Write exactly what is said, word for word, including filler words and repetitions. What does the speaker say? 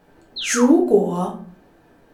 如果